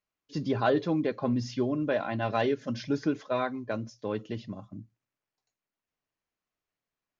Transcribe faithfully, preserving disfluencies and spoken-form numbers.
Ich möchte die Haltung der Kommission bei einer Reihe von Schlüsselfragen ganz deutlich machen.